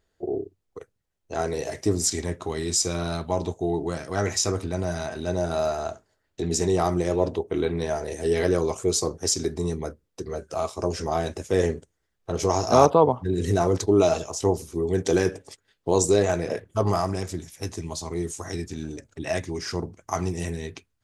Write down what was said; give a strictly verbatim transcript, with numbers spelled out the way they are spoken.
و- يعني اكتيفيتيز هناك كويسه برضك، و- واعمل حسابك اللي انا اللي انا الميزانيه عامله ايه برضك، لان يعني هي غاليه ولا رخيصه، بحيث ان الدنيا ما ت- ما تخربش معايا، انت فاهم. انا مش راح اه أع- طبعا. اللي انا عملت كله اصرفه في يومين ثلاثه. خلاص ده يعني، طب ما عامله ايه في في حته المصاريف وحته ال- الاكل والشرب، عاملين ايه هناك؟